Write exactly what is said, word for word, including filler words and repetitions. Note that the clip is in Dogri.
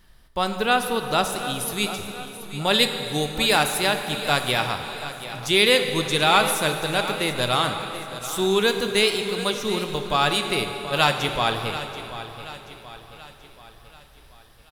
पंदरां सौ दस ईस्वी च मलिक गोपी आसेआ कीता गेआ हा, जेह्ड़े गुजरात सल्तनत दे दरान सूरत दे इक मश्हूर बपारी ते राज्यपाल हे।